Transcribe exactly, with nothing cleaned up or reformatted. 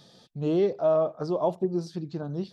Ne, äh, also aufregend ist es für die Kinder nicht.